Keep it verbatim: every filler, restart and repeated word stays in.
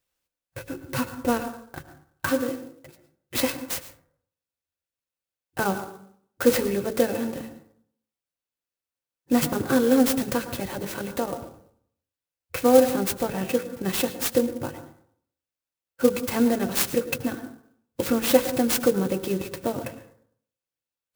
Pappa hade rätt. Ja, Cthulhu var döende. Nästan alla hans tentakler hade fallit av. Kvar fanns bara ruttna köttstumpar. Huggtänderna var spruckna och från käften skummade gult var.